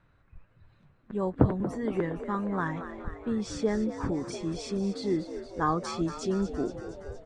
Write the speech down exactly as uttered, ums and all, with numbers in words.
有朋自远方来，必先苦其心志，劳其筋骨。